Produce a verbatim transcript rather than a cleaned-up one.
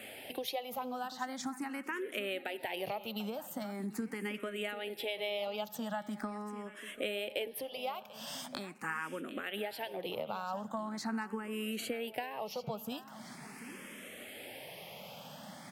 Ikusi ahal izango da sare sozialetan, e, baita irrati bidez, entzuten nahiko dia baintxe ere Oiartzun irratiko e, entzuliak, eta, bueno, bagia esan hori, ba, aurko esan dakoa iseika oso pozik.